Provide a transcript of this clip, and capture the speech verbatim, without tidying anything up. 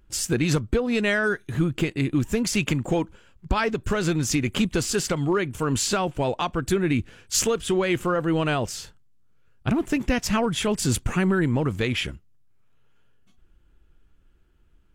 that he's a billionaire who can, who thinks he can, quote, buy the presidency to keep the system rigged for himself while opportunity slips away for everyone else. I don't think that's Howard Schultz's primary motivation.